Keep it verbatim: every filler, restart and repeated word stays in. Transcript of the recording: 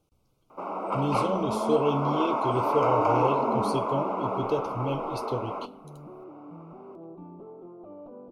Maison ne saurait nier que l'effort est réel, conséquent et peut-être même historique.